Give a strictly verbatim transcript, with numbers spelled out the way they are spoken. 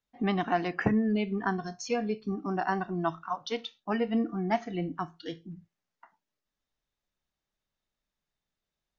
Minerale können neben anderen Zeolithen unter anderem noch Augit, Olivin und Nephelin auftreten.